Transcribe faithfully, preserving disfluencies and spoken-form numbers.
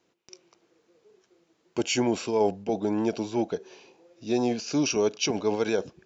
почему слава богу нету звука я не слышу о чем говорят